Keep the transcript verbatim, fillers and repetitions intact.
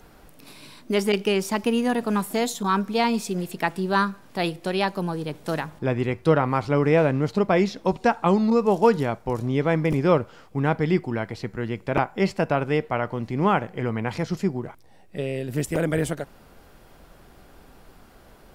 desde el que se ha querido reconocer su amplia y significativa trayectoria como directora. La directora más laureada en nuestro país opta a un nuevo Goya por Nieva en Benidorm, una película que se proyectará esta tarde para continuar el homenaje a su figura. El festival en varias ocasiones